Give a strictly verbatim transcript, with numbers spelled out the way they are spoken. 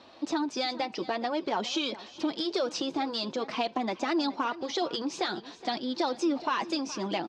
枪击案，但主办单位表示，从一九七三年就开办的嘉年华不受影响，将依照计划进行两